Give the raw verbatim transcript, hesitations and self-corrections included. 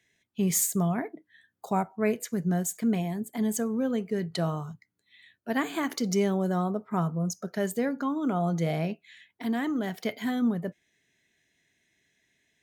He's smart, cooperates with most commands, and is a really good dog. But I have to deal with all the problems because they're gone all day, and I'm left at home with a